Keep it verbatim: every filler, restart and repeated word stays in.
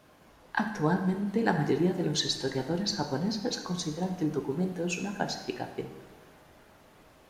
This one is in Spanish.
Actualmente, la mayoría de los historiadores japoneses consideran que el documento es una falsificación.